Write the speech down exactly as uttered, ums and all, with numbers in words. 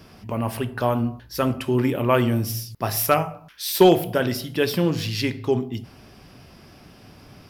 Pan-African Sanctuary Alliance, pas ça, sauf dans les situations jugées comme